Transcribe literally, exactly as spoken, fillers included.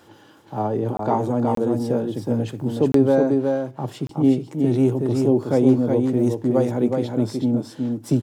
a jeho kázání je velice, řekněme, způsobivé a všichni, kteří ho poslouchají nebo kteří zpívají Hare Krishna s ním, cítí